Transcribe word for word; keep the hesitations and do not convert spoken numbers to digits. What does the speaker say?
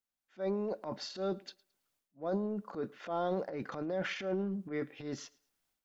Feng observed one could find a connection with his